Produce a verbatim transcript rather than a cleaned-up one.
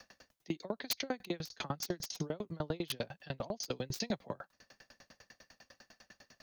The orchestra gives concerts throughout Malaysia and also in Singapore.